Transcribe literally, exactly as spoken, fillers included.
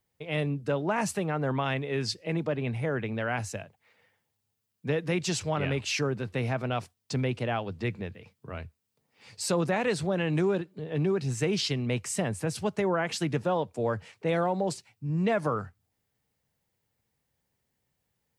And the last thing on their mind is anybody inheriting their asset. They, they just want to yeah. make sure that they have enough to make it out with dignity. Right. So that is when annuit- annuitization makes sense. That's what they were actually developed for. They are almost never